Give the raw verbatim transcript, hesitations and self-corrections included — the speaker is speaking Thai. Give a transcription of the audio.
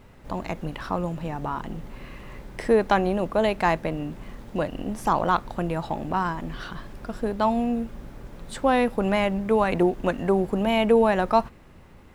ต้องแอดมิทเข้าโรงพยาบาลคือตอนนี้หนูก็เลยกลายเป็นเหมือนเสาหลักคนเดียวของบ้านค่ะก็คือต้องช่วยคุณแม่ด้วยดูเหมือนดูคุณแม่ด้วยแล้วก็